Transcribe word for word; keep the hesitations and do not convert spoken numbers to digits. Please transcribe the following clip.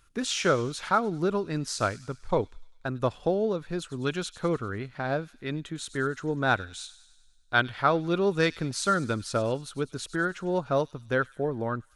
This shows how little insight the Pope and the whole of his religious coterie have into spiritual matters, and how little they concern themselves with the spiritual health of their forlorn